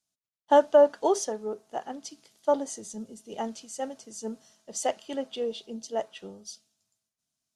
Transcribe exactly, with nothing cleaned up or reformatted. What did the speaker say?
Herberg also wrote that anti-Catholicism is the anti-Semitism of secular Jewish intellectuals.